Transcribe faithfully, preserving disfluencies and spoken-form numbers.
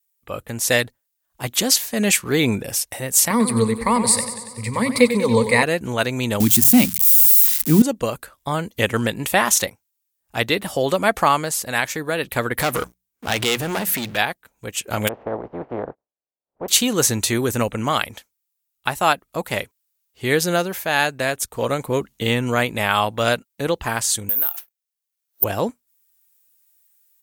book and said, "I just finished reading this, and it sounds really promising. Would you mind taking a look at it and letting me know what you think?" It was a book on intermittent fasting. I did hold up my promise and actually read it cover to cover. I gave him my feedback, which I'm going to share with you here, which he listened to with an open mind. I thought, okay, here's another fad that's quote-unquote in right now, but it'll pass soon enough. Well,